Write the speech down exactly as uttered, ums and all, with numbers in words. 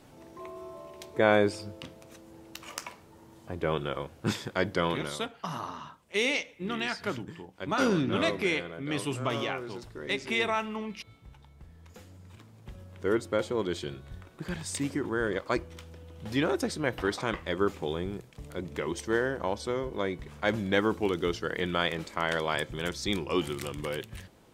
Guys, I don't know. I don't know. Ah, e non è accaduto. Ma non è che mi sono sbagliato, è che era annunciato. Third special edition. We got a secret rare. Like, do you know that's actually my first time ever pulling a ghost rare also? Like, I've never pulled a ghost rare in my entire life. I mean, I've seen loads of them, but